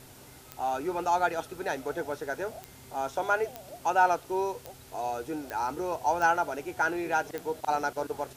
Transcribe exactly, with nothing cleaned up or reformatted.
योभन्दा अगाडि अस्ति पनि हामी बैठक बसेका थियौँ। सम्मानित अदालतको जुन हाम्रो अवधारणा भने कि कानुनी राज्यको पालना गर्नुपर्छ